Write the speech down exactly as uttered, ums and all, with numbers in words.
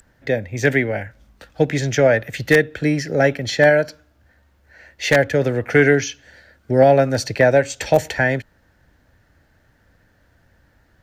LinkedIn. He's everywhere. Hope you enjoyed. If you did, please like and share it. Share it to other recruiters. We're all in this together. It's tough times.